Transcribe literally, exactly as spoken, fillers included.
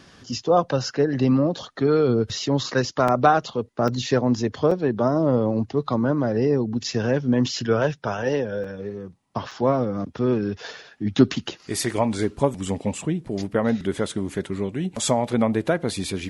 histoire parce qu'elle démontre que euh, si on se laisse pas abattre par différentes épreuves, eh ben euh, on peut quand même aller au bout de ses rêves, même si le rêve paraît euh, parfois un peu utopique. Et ces grandes épreuves vous ont construit pour vous permettre de faire ce que vous faites aujourd'hui. Sans rentrer dans le détail, parce qu'il ne s'agit